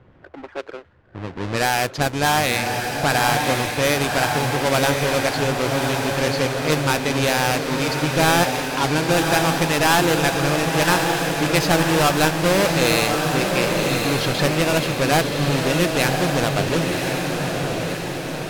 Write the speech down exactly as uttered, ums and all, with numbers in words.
con vosotros. Bueno, primera charla eh, para conocer y para hacer un poco balance de lo que ha sido el dos mil veintitrés en, en materia turística, hablando del plano general en la Comunidad Valenciana, y que se ha venido hablando eh, de que incluso se han llegado a superar niveles de antes de la pandemia.